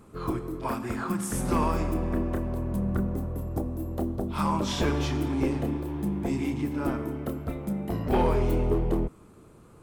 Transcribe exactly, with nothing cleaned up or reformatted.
Choć padaj, choć sтой, а он шепчет мне: бери гитару, пой.